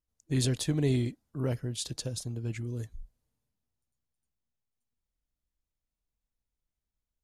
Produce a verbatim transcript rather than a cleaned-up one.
These are too many records to test individually.